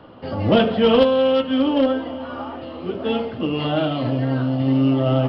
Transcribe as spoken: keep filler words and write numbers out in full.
what you're doing with the clown like